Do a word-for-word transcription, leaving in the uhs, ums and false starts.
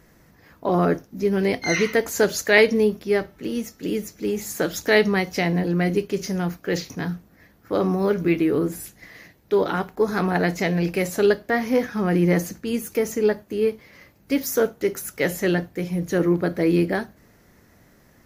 और जिन्होंने अभी तक सब्सक्राइब नहीं किया, please please please subscribe my channel magic kitchen of Krishna for more videos. तो आपको हमारा चैनल कैसा लगता है, हमारी रेसिपीज़ कैसी लगती है, टिप्स और ट्रिक्स कैसे लगते हैं, ज़रूर बताइएगा।